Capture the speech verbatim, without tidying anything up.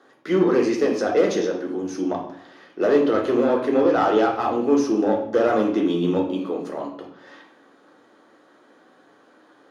Più resistenza è accesa, più consuma. La ventola che, mu- che muove l'aria ha un consumo veramente minimo in confronto.